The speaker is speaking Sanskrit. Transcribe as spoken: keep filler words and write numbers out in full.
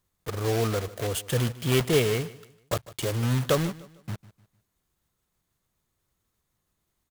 रोलर् कोस्टर् इत्येते अत्यन्तं